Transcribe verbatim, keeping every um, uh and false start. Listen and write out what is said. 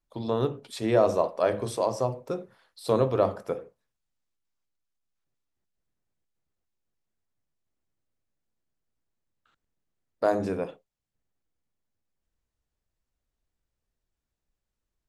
kullanıp şeyi azalttı. Aykos'u azalttı. Sonra bıraktı. Bence de.